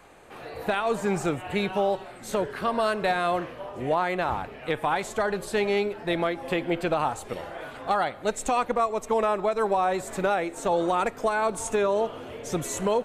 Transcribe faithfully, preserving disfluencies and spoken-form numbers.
Thousands of people, so come on down. Why not? If I started singing, they might take me to the hospital. All right, let's talk about what's going on weather-wise tonight. So a lot of clouds still, some smoke